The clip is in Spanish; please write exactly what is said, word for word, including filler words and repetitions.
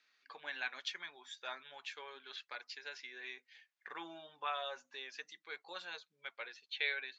Como en la noche me gustan mucho los parches así de rumbas, de ese tipo de cosas, me parece chévere.